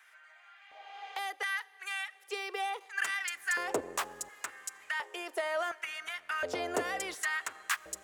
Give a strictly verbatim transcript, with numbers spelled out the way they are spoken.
Это мне в тебе нравится. Да и в целом ты мне очень нравишься.